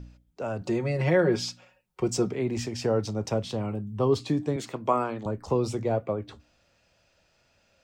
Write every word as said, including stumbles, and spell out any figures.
uh, Damian Harris puts up eighty-six yards on the touchdown, and those two things combined like close the gap by like